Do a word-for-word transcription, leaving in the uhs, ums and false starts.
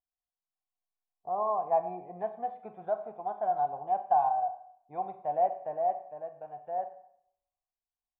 اه يعني الناس مسكت وزفتوا مثلا على الاغنيه بتاع يوم التلات، تلات تلات بناتات.